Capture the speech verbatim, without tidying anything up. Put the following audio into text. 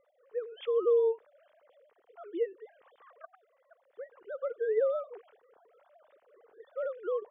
de un solo ambiente. La parte de abajo es para un loro.